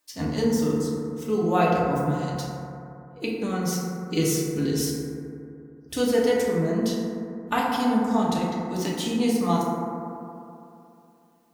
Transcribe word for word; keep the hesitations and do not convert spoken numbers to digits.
and insults flew right above my head. Ignorance is bliss. To their detriment, I came in contact with a genius master